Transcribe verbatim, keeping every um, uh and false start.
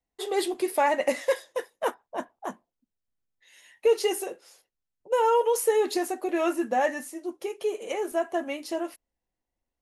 mesmo que faz, né? Que eu tinha essa... Não, não sei, eu tinha essa curiosidade, assim, do que que exatamente era